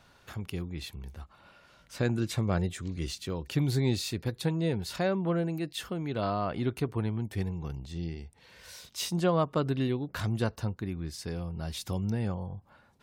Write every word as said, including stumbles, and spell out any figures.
함께하고 계십니다. 사연들 참 많이 주고 계시죠. 김승희 씨, 백천님 사연 보내는 게 처음이라 이렇게 보내면 되는 건지 친정아빠 드리려고 감자탕 끓이고 있어요. 날씨 덥네요.